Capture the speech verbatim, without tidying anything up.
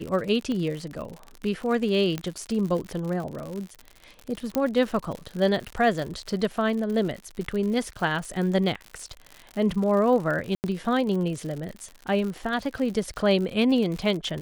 or eighty years ago, before the age of steamboats and railroads, it was more difficult than at present to define the limits between this class and the next, and moreover, in defining these limits, I emphatically disclaim any intention